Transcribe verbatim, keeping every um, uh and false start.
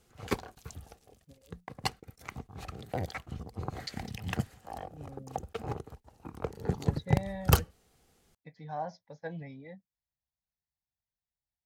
मुझे इतिहास पसंद नहीं है।